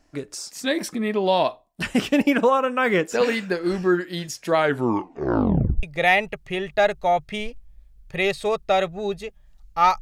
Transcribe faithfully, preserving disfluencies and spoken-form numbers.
nuggets. Snakes can eat a lot. They can eat a lot of nuggets. They'll eat the Uber Eats driver. Grand filter coffee, Fresho तरबूज आ